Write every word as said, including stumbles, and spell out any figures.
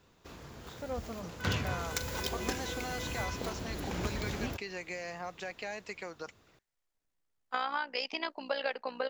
Sir तो अच्छा। और मैंने सुना है उसके आसपास में कुंभलगढ़ की जगह है, आप जाके आए थे क्या उधर? हाँ हाँ गई थी ना कुंभलगढ़। कुंभलगढ़